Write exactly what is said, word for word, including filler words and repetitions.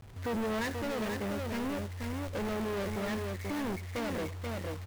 Estudió arte durante dos años en la Universidad San Pedro.